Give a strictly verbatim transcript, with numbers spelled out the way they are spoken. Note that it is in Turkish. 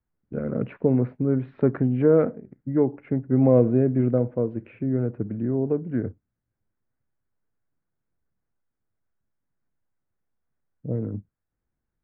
Yani açık olmasında bir sakınca yok. Çünkü bir mağazaya birden fazla kişi yönetebiliyor olabiliyor. Aynen.